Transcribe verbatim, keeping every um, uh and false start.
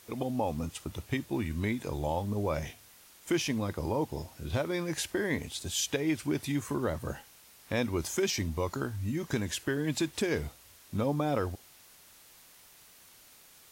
moments with the people you meet along the way. Fishing like a local is having an experience that stays with you forever. And with Fishing Booker, you can experience it too, no matter